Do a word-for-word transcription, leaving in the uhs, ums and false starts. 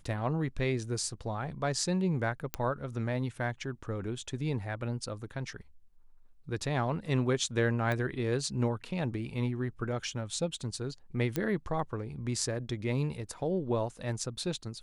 Town repays this supply by sending back a part of the manufactured produce to the inhabitants of the country. The town in which there neither is nor can be any reproduction of substances may very properly be said to gain its whole wealth and subsistence